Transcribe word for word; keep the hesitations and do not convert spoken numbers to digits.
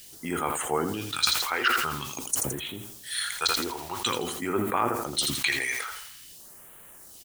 ihrer Freundin das Freischwimmerabzeichen, das ihre Mutter auf ihren Badeanzug genäht hat.